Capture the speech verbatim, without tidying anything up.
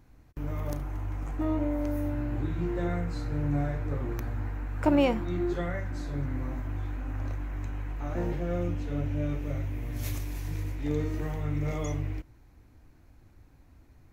Come here. You were throwing up.